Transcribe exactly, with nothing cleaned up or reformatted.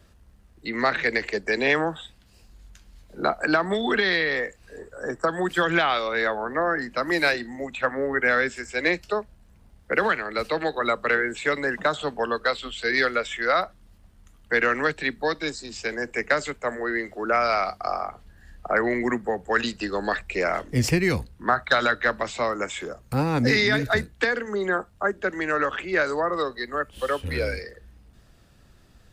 imágenes que tenemos. La, la mugre está en muchos lados, digamos, ¿no? Y también hay mucha mugre a veces en esto. Pero bueno, la tomo con la prevención del caso por lo que ha sucedido en la ciudad. Pero nuestra hipótesis en este caso está muy vinculada a algún grupo político más que a... ¿En serio? Más que a lo que ha pasado en la ciudad. Ah, me, y hay, hay, término, hay terminología, Eduardo, que no es propia sí. de,